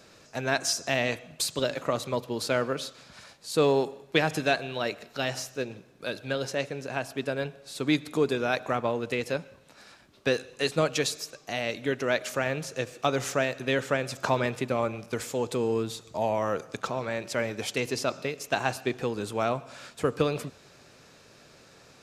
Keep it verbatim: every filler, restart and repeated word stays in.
and that's uh, split across multiple servers. So we have to do that in like less than uh, milliseconds it has to be done in. So we go do that, grab all the data. But it's not just uh, your direct friends. If other fri their friends have commented on their photos or the comments or any of their status updates, that has to be pulled as well. So we're pulling from